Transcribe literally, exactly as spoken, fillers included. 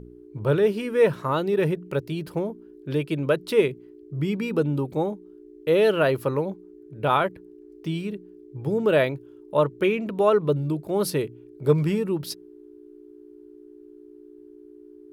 भले ही वे हानिरहित प्रतीत हों, लेकिन बच्चे बीबी बंदूकों, एयर राइफ़लों, डार्ट, तीर, बूमरैंग और पेंटबॉल बंदूकों से गंभीर रूप से